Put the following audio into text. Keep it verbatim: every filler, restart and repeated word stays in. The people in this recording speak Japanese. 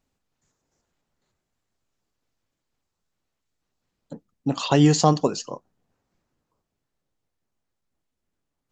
なんか俳優さんとかですか？